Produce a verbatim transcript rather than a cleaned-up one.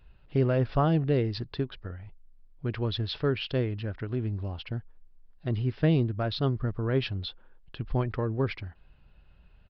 He lay five days at Tewkesbury, which was his first stage after leaving Gloucester, and he feigned by some preparations to point towards Worcester.